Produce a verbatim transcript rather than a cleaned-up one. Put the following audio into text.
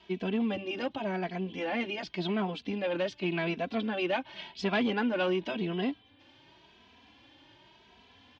Auditorium vendido para la cantidad de días que es un Agustín. De verdad es que Navidad tras Navidad se va llenando el Auditorium, ¿eh?